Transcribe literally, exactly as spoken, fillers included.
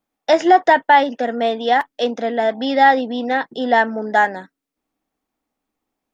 Es la etapa intermedia entre la vida divina y la mundana.